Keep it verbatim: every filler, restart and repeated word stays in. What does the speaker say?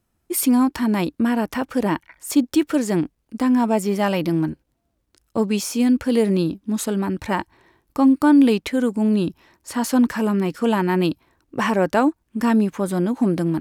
सिङाव थानाय माराठाफोरा सिद्दिफोरजों दाङाबाजि जालायदोंमोन, अबिसिनियन फोलेरनि मुसलमानफ्रा कंकण लैथो रुगुंनि सासन खालामनायखौ लानानै भारतआव गामि फजनो हमदोंमोन।